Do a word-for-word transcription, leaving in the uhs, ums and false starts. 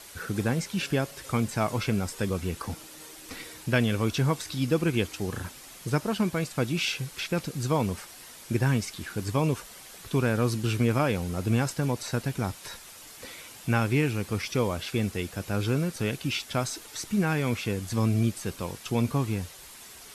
Gdański świat końca osiemnastego wieku. Daniel Wojciechowski, dobry wieczór. Zapraszam Państwa dziś w świat dzwonów, gdańskich dzwonów, które rozbrzmiewają nad miastem od setek lat. Na wieżę kościoła świętej Katarzyny co jakiś czas wspinają się dzwonnicy, to członkowie